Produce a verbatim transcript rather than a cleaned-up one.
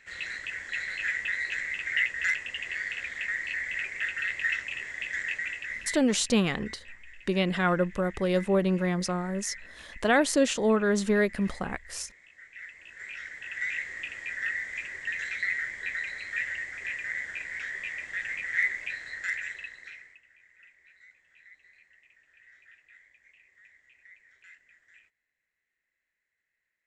To understand, began Howard abruptly, avoiding Graham's eyes, that our social order is very complex.